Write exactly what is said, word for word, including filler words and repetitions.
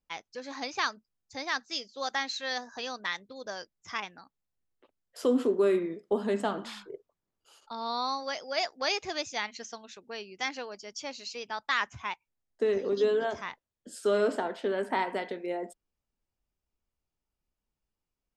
哎，就是很想很想自己做，但是很有难度的菜呢？松鼠桂鱼，我很想吃。哦，我我也我也特别喜欢吃松鼠桂鱼，但是我觉得确实是一道大菜，对，我觉得所有想吃的菜在这边。